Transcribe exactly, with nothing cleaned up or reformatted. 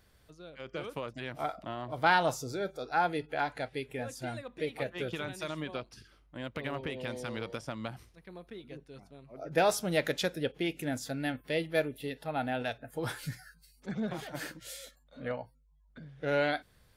Az öt volt, igen. A, a válasz az öt, az á vé pé, á ká pé kilencven, pé kettő ötven nem jutott. Nekem a pé kilencven jutott eszembe. Nekem a pé kettő ötven. De azt mondják a chat, hogy a pé kilencven nem fegyver, úgyhogy talán el lehetne fogadni. Jó.